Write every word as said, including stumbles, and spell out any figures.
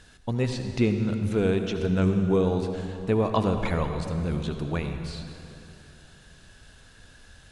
On this dim verge of the known world, there were other perils than those of the waves.